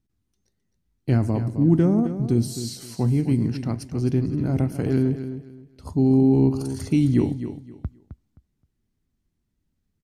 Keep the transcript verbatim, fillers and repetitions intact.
Er war Bruder des vorherigen Staatspräsidenten Rafael Trujillo.